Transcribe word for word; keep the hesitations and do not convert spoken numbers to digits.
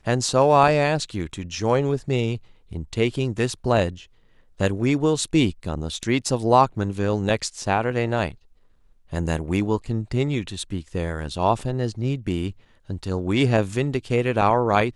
And so I ask you to join with me in taking this pledge that we will speak on the streets of Lockmanville next Saturday night, and that we will continue to speak there as often as need be until we have vindicated our right